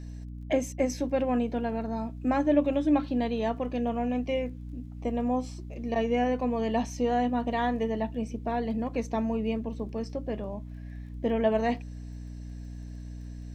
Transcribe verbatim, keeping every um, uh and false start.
Es es súper bonito, la verdad. Más de lo que uno se imaginaría, porque normalmente tenemos la idea de como de las ciudades más grandes, de las principales, ¿no? Que están muy bien, por supuesto, pero, pero la verdad es